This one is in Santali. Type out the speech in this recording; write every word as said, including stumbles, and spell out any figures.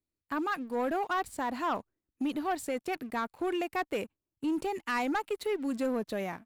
ᱟᱢᱟᱜ ᱜᱚᱲᱚ ᱟᱨ ᱥᱟᱨᱦᱟᱣ ᱢᱤᱫᱦᱚᱲ ᱥᱮᱪᱮᱫ ᱜᱟᱹᱠᱷᱩᱲ ᱞᱮᱠᱟᱛᱮ ᱤᱧ ᱴᱷᱮᱱ ᱟᱭᱢᱟ ᱠᱤᱪᱷᱩᱭ ᱵᱩᱡᱷᱟᱹᱣ ᱦᱚᱪᱚᱭᱟ ᱾